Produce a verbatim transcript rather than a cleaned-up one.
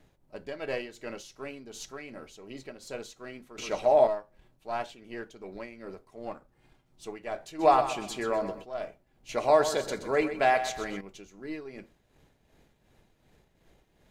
Ademide is going to screen the screener. So he's going to set a screen for Shahar, flashing here to the wing or the corner. So we got two, two options, options here on the play. Shahar sets a great back screen, which is really